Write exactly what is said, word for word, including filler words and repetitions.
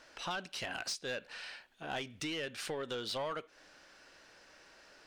podcast that I did for those articles.